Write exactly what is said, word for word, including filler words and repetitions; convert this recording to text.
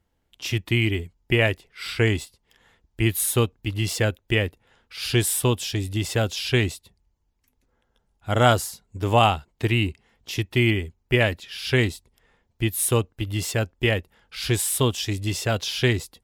четыре, пять, шесть, пятьсот пятьдесят пять, шестьсот шестьдесят шесть. Раз, два, три, четыре, пять, шесть, пятьсот пятьдесят пять, шестьсот шестьдесят шесть.